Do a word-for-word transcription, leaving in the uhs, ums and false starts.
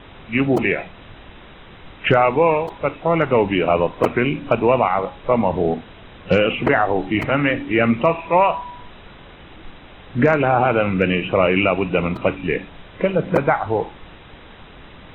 جيبوا لي. شابه قد قال جوبي هذا الطفل قد وضع فمه اصبعه في فمه يمتص، قالها هذا من بني اسرائيل لا بد من قتله. قالت دعه